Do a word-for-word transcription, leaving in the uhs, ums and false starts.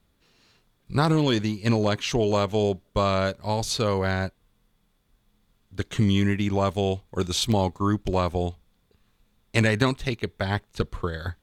not only the intellectual level, but also at the community level or the small group level. And I don't take it back to prayer.